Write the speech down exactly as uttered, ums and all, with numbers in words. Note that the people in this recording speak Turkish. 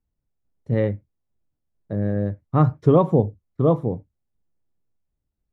T. Ee, ha trafo. Trafo.